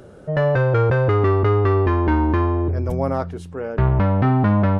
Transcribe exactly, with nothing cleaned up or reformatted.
and the one octave spread.